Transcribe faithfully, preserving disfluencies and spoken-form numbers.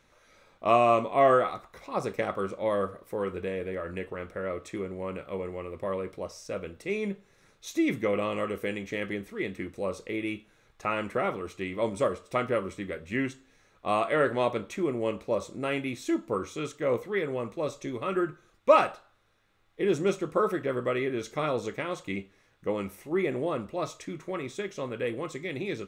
Um, our closet cappers are, for the day, they are Nick Rampero, two and one, oh and one on the parlay, plus seventeen. Steve Godon, our defending champion, three and two, plus eighty. Time Traveler Steve, oh, I'm sorry, Time Traveler Steve got juiced. Uh, Eric Maupin, two and one, plus ninety. Super Cisco, three and one, plus two hundred. But it is Mister Perfect, everybody. It is Kyle Zakowski going three and one, plus two twenty-six on the day. Once again, he is a